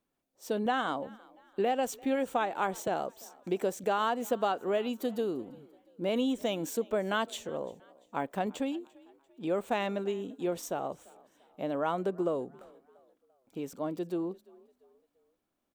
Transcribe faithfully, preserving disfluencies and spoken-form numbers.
So now, let us purify ourselves, because God is about ready to do many things supernatural, our country, your family, yourself, and around the globe. He is going to do